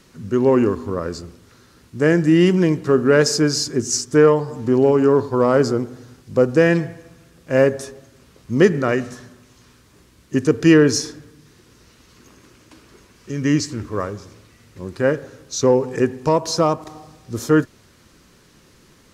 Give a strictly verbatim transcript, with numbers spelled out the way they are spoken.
below your horizon. Then the evening progresses, it's still below your horizon, but then at midnight, it appears in the eastern horizon, okay? So it pops up the third